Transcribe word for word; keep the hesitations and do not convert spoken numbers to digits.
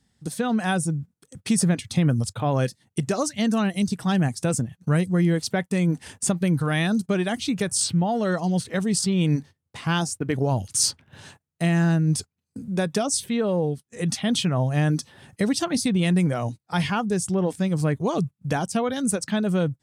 The film as a piece of entertainment, let's call it, it does end on an anticlimax, doesn't it? Right? Where you're expecting something grand, but it actually gets smaller almost every scene past the big waltz. And that does feel intentional. And every time I see the ending, though, I have this little thing of like, whoa, that's how it ends. That's kind of a